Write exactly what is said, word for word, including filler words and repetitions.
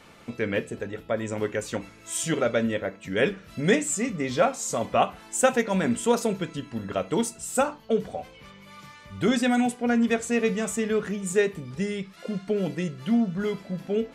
émettre, c'est-à-dire pas les invocations sur la bannière actuelle, mais c'est déjà sympa, ça fait quand même soixante petits poules gratos, ça on prend. Deuxième annonce pour l'anniversaire, eh bien c'est le reset des coupons, des doubles coupons